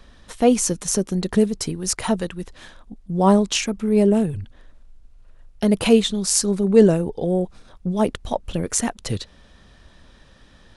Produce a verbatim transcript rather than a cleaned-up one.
The face of the southern declivity was covered with wild shrubbery alone, an occasional silver willow or white poplar excepted.